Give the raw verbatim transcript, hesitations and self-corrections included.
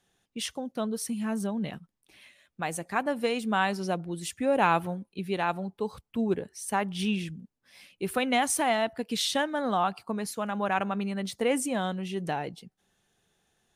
descontando sem razão nela. Mas a cada vez mais os abusos pioravam e viravam tortura, sadismo. E foi nessa época que Sean Manlock começou a namorar uma menina de treze anos de idade.